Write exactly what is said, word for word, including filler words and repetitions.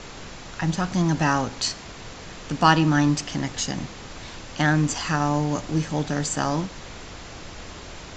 I'm talking about the body-mind connection and how we hold ourselves